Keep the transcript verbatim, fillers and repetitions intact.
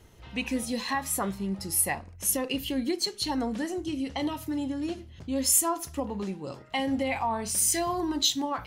because you have something to sell. So if your YouTube channel doesn't give you enough money to live, your sales probably will. And there are so much more